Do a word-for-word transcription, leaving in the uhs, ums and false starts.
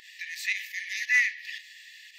Did he say you did it?